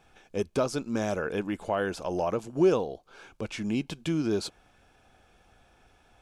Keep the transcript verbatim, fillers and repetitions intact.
It doesn't matter. It requires a lot of will, but you need to do this